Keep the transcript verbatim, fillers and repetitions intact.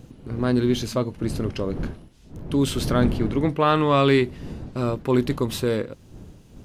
manje ili više svakog pristojnog čoveka. Tu su stranke u drugom planu, ali politikom se